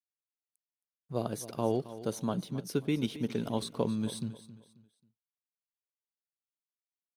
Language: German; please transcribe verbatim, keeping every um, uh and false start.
Wahr ist auch, dass manche mit zu wenig Mitteln auskommen müssen.